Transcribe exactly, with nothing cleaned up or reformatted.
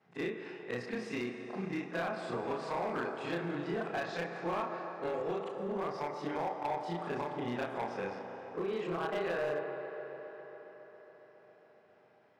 Est-ce que ces coups d'État se ressemblent? Tu viens de me le dire, à chaque fois, on retrouve un sentiment anti-présence militaire française. Oui, je me rappelle... Euh...